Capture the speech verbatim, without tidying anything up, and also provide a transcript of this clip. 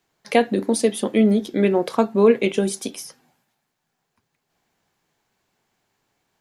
Arcade de conception unique mêlant trackball et joysticks.